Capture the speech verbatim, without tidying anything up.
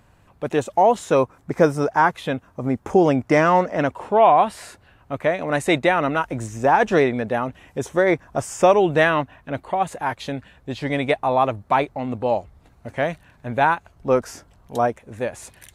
but there's also, because of the action of me pulling down and across, okay, and when I say down, I'm not exaggerating the down. It's very a subtle down and across action that you're going to get a lot of bite on the ball, okay? And that looks like this.